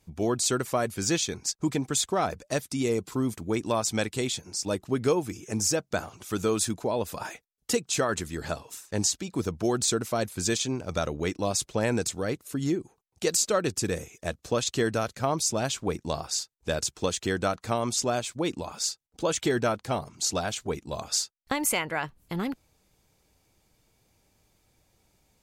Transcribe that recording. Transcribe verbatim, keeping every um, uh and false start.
board-certified physicians who can prescribe F D A-approved weight loss medications like Wegovy and Zepbound for those who qualify. Take charge of your health and speak with a board-certified physician about a weight loss plan that's right for you. Get started today at plushcare.com slash weight loss. That's plushcare.com slash weight loss. plushcare.com slash weight loss. I'm Sandra, and I'm